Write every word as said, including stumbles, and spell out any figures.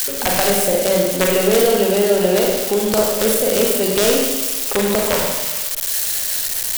aparece en w w w punto s f gate punto com.